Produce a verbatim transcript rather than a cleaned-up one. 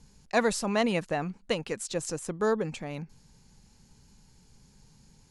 Ever so many of them think it's just a suburban train.